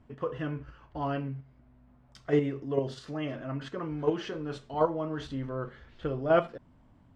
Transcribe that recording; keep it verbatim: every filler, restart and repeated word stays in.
put him on a little slant, and I'm just going to motion this R one receiver to the left.